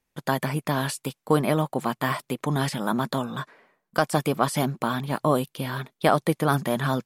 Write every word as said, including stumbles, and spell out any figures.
portaita hitaasti kuin elokuvatähti punaisella matolla, katsahti vasempaan ja oikeaan ja otti tilanteen haltuun.